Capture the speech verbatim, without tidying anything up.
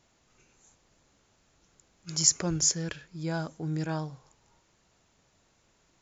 диспансер я умирал